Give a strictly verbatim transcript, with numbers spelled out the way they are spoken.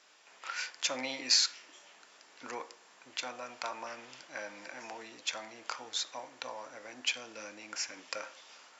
Changi East Road, Jalan Taman, and M O E Changi Coast Outdoor Adventure Learning Centre.